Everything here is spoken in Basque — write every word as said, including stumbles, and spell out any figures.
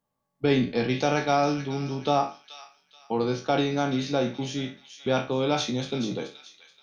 Behin herritarrek ahaldunduta, ordezkariengan isla ikusi beharko dela sinesten dute.